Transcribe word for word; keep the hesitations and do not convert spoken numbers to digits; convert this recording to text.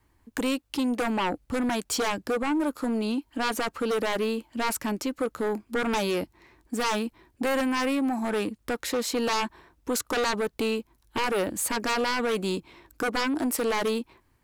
Greek किंडमआव फोरमायथिया गोबां रोखोमनि राजाफोलेरारि राजखान्थिफोरखौ बरनायो, जाय दोरोङारि महरै तक्षशिला, पुष्कलाबती आरो सागाला बायदि गोबां ओनसोलारि